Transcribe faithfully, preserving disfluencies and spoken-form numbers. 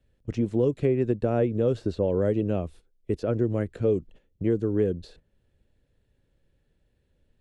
But you've located the diagnosis all right enough. It's under my coat, near the ribs.